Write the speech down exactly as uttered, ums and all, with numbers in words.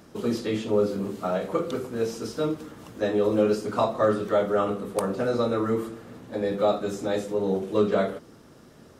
The police station was uh, equipped with this system. Then you'll notice the cop cars that drive around with the four antennas on their roof, and they've got this nice little low jack